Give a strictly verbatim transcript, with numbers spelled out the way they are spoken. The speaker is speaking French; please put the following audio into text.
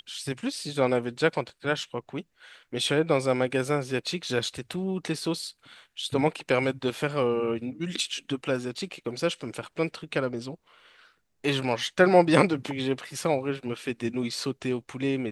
Je sais plus si j'en avais déjà quand t'étais là, je crois que oui. Mais je suis allé dans un magasin asiatique, j'ai acheté toutes les sauces, justement, qui permettent de faire euh, une multitude de plats asiatiques. Et comme ça, je peux me faire plein de trucs à la maison. Et je mange tellement bien depuis que j'ai pris ça. En vrai, je me fais des nouilles sautées au poulet, mais